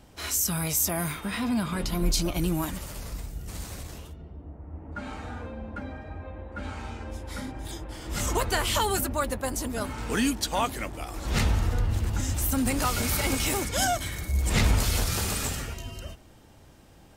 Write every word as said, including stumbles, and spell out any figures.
Sorry, sir. We're having a hard time reaching anyone. What the hell was aboard the Bentonville? What are you talking about? Something got loose and killed.